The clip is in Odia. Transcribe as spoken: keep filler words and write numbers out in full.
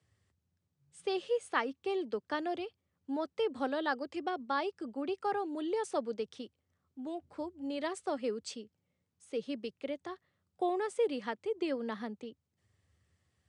ସେହି ସାଇକେଲ୍ ଦୋକାନରେ ମୋତେ ଭଲ ଲାଗୁଥିବା ବାଇକ୍‌ଗୁଡ଼ିକର ମୂଲ୍ୟ ସବୁ ଦେଖି ମୁଁ ଖୁବ୍ ନିରାଶ ହେଉଛି। ସେହି ବିକ୍ରେତା କୌଣସି ରିହାତି ଦେଉନାହାନ୍ତି।